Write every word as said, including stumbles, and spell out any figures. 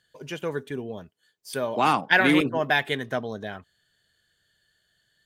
just over two to one. So wow, I don't hate going back in and doubling down.